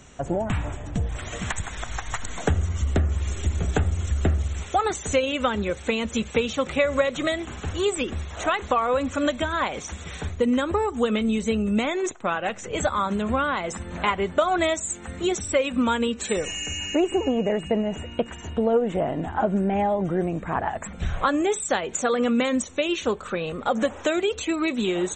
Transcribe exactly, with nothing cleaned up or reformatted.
That's more. Want to save on your fancy facial care regimen? Easy. Try borrowing from the guys. The number of women using men's products is on the rise. Added bonus, you save money too. Recently, there's been this explosion of male grooming products. On this site selling a men's facial cream, of the thirty-two reviews,